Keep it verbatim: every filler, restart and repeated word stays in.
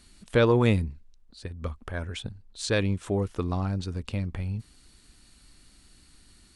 "Fellow in," said Buck Patterson, setting forth the lines of the campaign.